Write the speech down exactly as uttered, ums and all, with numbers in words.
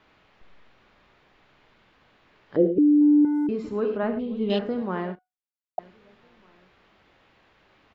И свой праздник девятое мая.